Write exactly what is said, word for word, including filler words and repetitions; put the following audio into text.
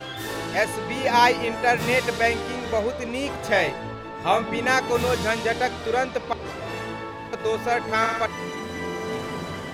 S B I internet banking बहुत नीक छै। हम बिना कोनो झंझटक तुरंत दोसर ठाम